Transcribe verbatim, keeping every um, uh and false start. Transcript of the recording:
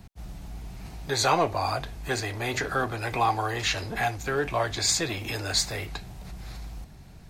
Nizamabad is a major urban agglomeration and third largest city in the state.